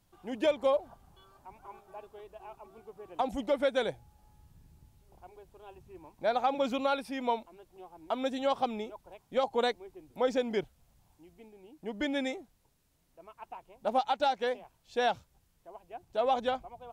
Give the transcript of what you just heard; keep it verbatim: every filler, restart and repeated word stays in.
ñu jël ko. am am daal di koy am fuñ ko féetale. am fuñ ko féetale. xam nga journaliste yi moom. nee na xam nga journaliste yi moom. am na ci ñoo xam ni am na ci ñoo xam ni. yokk rek yokk rek mooy seen mbir. ñu bind ni ñu bind ni. dama attaqué dafa attaqué Cheikh. ca wax ja ca wax ja.